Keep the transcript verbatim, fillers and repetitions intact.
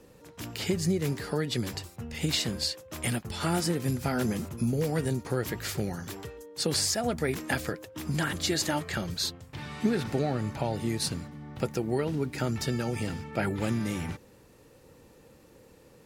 Kids need encouragement, patience, and a positive environment more than perfect form. So celebrate effort, not just outcomes. He was born Paul Hewson, but the world would come to know him by one name,